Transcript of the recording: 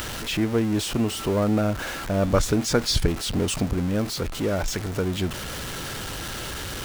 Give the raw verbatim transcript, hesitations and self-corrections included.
E isso nos torna uh, bastante satisfeitos. Meus cumprimentos aqui à Secretaria de Educação.